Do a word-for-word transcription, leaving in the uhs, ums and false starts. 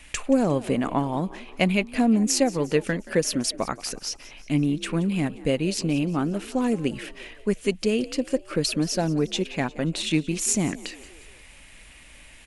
twelve in all, and had come in several different Christmas boxes, and each one had Betty's name on the flyleaf, with the date of the Christmas on which it happened to be sent.